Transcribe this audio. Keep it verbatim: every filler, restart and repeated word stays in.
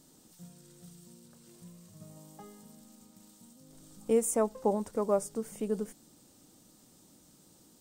Esse é o ponto que eu gosto do fígado.